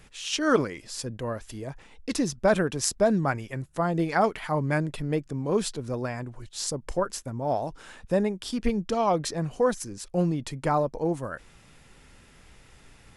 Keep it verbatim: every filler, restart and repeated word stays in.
"Surely," said Dorothea, "it is better to spend money in finding out how men can make the most of the land which supports them all, than in keeping dogs and horses only to gallop over it."